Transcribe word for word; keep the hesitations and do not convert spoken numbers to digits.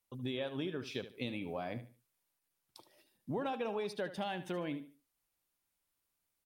the leadership anyway. We're not going to waste our time throwing